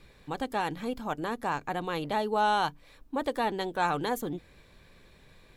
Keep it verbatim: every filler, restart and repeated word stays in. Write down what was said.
มาตรการให้ถอดหน้ากากอนามัยได้ว่ามาตรการดังกล่าวน่าสน